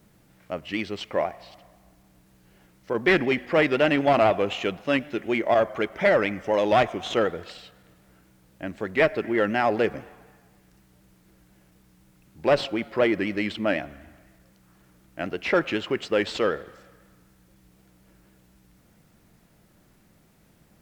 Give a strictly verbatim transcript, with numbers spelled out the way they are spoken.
of Jesus Christ. Forbid, we pray, that any one of us should think that we are preparing for a life of service and forget that we are now living. Bless, we pray thee, these men and the churches which they serve.